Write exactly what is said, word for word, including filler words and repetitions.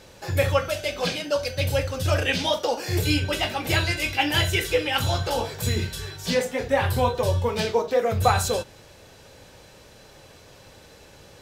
Mejor vete corriendo que tengo el control remoto y voy a cambiarle de canal si es que me agoto. Sí, si es que te agoto con el gotero en vaso.